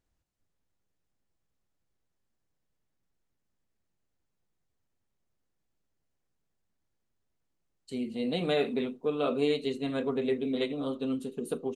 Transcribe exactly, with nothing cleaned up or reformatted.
जी जी, नहीं मैं बिल्कुल अभी जिस दिन मेरे को डिलीवरी मिलेगी मैं उस दिन उनसे फिर से पूछ